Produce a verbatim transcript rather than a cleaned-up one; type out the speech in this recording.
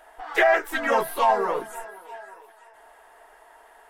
Dance in your sorrows.